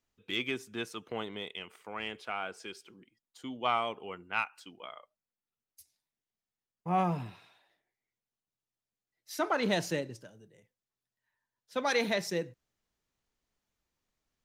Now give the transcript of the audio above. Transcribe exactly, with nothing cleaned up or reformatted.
biggest disappointment in franchise history? Too wild or not too wild? Ah, uh, somebody has said this the other day. Somebody has said